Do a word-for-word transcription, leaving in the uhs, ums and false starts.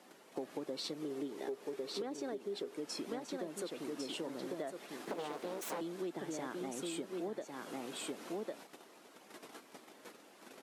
活泼的生命力呢？我们要先来听一首歌曲，那这段作品也是我们的特别来宾为大家来选播的，来选播的。